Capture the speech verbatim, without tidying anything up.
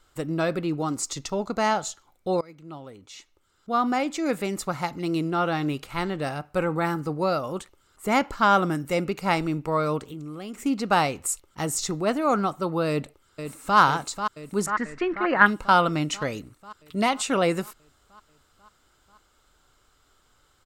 that nobody wants to talk about or acknowledge. While major events were happening in not only Canada but around the world, their parliament then became embroiled in lengthy debates as to whether or not the word fart was distinctly unparliamentary. Naturally, the